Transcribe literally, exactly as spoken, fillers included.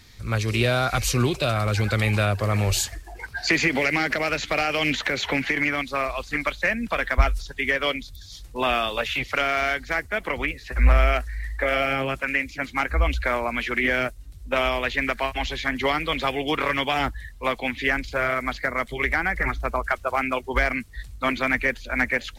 Majoria absoluta a l'Ajuntament de Palamós. Sí, sí, volem acabar d'esperar doncs, que es confirmi doncs, el cent per cent per acabar de saber doncs, la, la xifra exacta, però avui sembla que la tendència ens marca doncs, que la majoria de la gent de Palamós i Sant Joan doncs, ha volgut renovar la confiança amb Esquerra Republicana, que hem estat al capdavant del govern doncs, en, aquests, en aquests